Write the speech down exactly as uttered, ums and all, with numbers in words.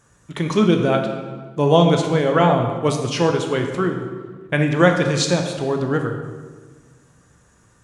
He concluded that the longest way around was the shortest way through, and he directed his steps toward the river.